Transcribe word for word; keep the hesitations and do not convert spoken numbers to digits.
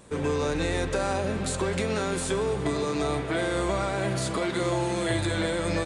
Было не так, скольким на все было наплевать, сколько увидели.